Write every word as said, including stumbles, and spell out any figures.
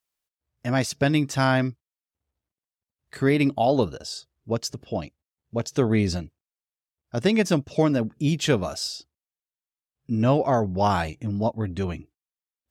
Am I spending time creating all of this? What's the point? What's the reason? I think it's important that each of us know our why in what we're doing.